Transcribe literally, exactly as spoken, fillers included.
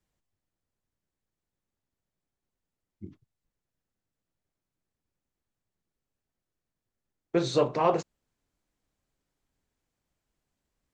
بالظبط هقعد